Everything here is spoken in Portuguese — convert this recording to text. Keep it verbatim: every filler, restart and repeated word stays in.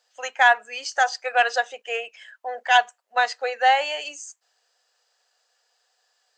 explicado isto, acho que agora já fiquei um bocado mais com a ideia e